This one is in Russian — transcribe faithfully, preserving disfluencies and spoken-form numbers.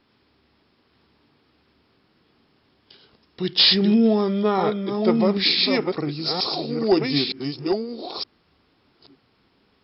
Почему она, она это вообще происходит?